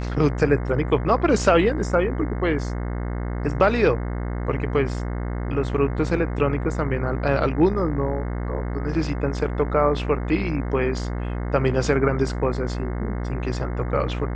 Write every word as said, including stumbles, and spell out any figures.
Producto electrónico. No, pero está bien, está bien porque pues es válido, porque pues los productos electrónicos también al- a- algunos no, no, no necesitan ser tocados por ti y puedes también hacer grandes cosas sin, sin que sean tocados por ti.